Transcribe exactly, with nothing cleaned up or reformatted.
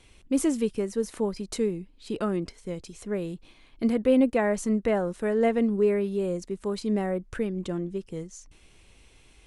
Missus Vickers was forty-two, she owned thirty-three, and had been a garrison belle for eleven weary years before she married prim John Vickers.